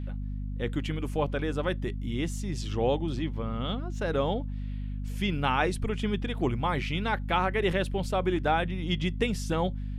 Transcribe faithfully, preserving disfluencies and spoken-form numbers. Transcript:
é que o time do Fortaleza vai ter. E esses jogos, Ivan, serão finais para o time tricolor. Imagina a carga de responsabilidade e de tensão